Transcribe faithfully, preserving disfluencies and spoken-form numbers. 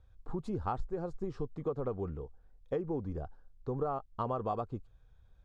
ফুচি হাসতে হাসতেই সত্যি কথাটা বলল, এই বৌদিরা, তোমরা আমার বাবাকে